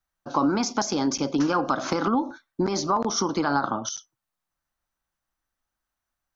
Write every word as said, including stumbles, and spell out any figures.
Com més paciència tingueu per fer-lo, més bo us sortirà l'arròs.